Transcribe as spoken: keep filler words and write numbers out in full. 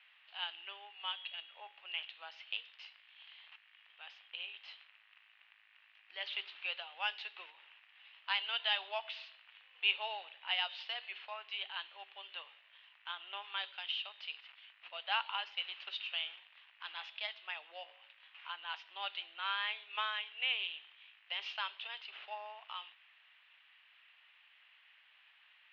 uh, no mark an opponent. Verse eight. Verse eight. Let's read together. One to go. I know thy works. Behold, I have set before thee an open door, and no man can shut it. For thou hast a little strength, and hast kept my word, and hast not denied my name. Then Psalm twenty-four and